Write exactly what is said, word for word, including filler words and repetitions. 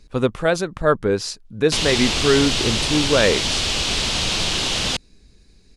For the present purpose, this may be proved in two ways.